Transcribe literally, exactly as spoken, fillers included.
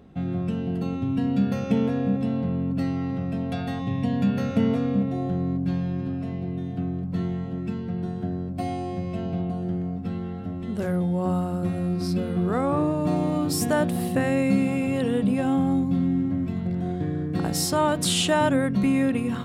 There was a rose that faded young. I saw its shattered beauty